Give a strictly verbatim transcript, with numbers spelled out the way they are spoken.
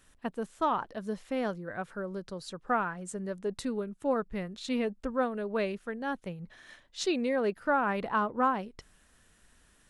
At the thought of the failure of her little surprise and of the two and fourpence she had thrown away for nothing, she nearly cried outright.